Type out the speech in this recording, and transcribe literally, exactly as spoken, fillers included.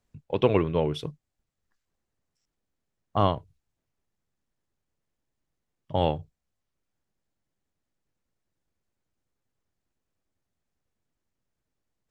어떤 걸 운동하고 있어? 아, 어,